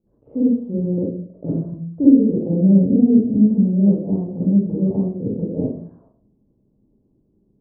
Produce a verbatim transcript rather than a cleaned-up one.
确实，呃，对于国内，因为你可能没有在国内读过大学，对不对？